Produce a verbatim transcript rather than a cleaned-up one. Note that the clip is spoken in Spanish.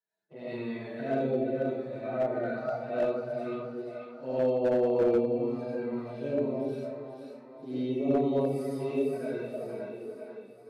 y vamos a